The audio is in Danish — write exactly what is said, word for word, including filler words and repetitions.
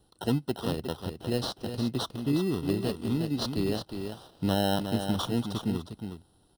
grundbegreber på plads, der kan beskrive, hvad der egentlig sker, når informationsteknologi